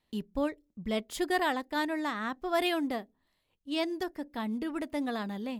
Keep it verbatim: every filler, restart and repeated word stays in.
ഇപ്പോൾ blood sugar അളക്കാനുള്ള app വരെയുണ്ട്. എന്തൊക്കെ കണ്ടുപിടുത്തങ്ങളാണല്ലേ!